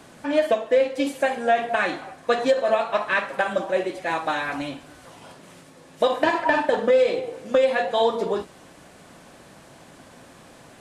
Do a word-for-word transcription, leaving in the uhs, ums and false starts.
Nghĩa sọc tế chỉ xây lên tay và chia vào đó ở ai đang mừng cây để cả bà này bậc đắc đang từ mê mê hai con chỉ muốn